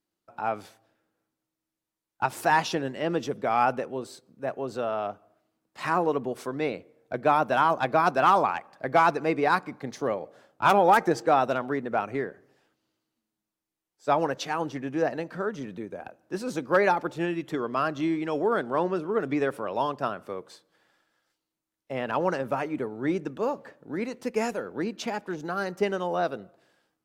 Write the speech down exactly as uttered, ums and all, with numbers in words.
I've I've fashioned an image of God that was that was uh, palatable for me, a God that I a God that I liked, a God that maybe I could control. I don't like this God that I'm reading about here. So I want to challenge you to do that and encourage you to do that. This is a great opportunity to remind you, you know, we're in Romans. We're going to be there for a long time, folks. And I want to invite you to read the book. Read it together. Read chapters nine, ten, and eleven.